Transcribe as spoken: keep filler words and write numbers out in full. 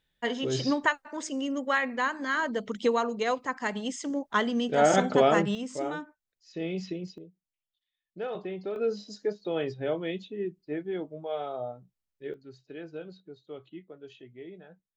A gente Pois. não está conseguindo guardar nada, porque o aluguel está caríssimo, a Ah, alimentação está claro, claro. caríssima. Sim, sim, sim. Não, tem todas essas questões. Realmente teve alguma eu dos três anos que eu estou aqui, quando eu cheguei, né,